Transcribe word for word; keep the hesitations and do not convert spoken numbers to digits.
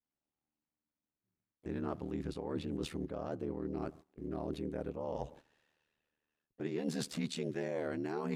They did not believe his origin was from God. They were not acknowledging that at all. But he ends his teaching there, and now he